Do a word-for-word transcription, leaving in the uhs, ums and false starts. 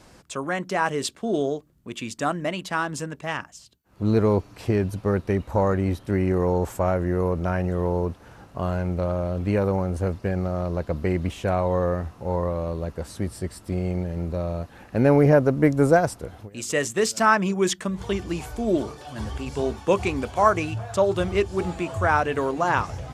to rent out his pool, which he's done many times in the past. Little kids' birthday parties, three-year-old, five-year-old, nine-year-old, and uh, the other ones have been uh, like a baby shower or uh, like a sweet sixteen, and uh, and then we had the big disaster. He says this time he was completely fooled when the people booking the party told him it wouldn't be crowded or loud.